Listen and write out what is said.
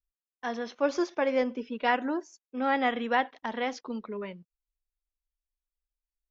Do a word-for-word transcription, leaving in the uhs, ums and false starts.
Els esforços per identificar-los no han arribat a res concloent.